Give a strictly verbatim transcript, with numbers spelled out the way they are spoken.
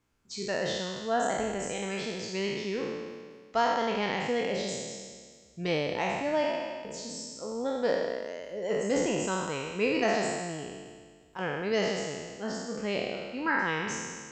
to the Ashun. Plus, I think this animation is really cute. But then again, I feel like it's just mid. I feel like it's just a little bit, it's missing something. Maybe that's just me. I don't know, maybe that's just me. Let's play it a few more times.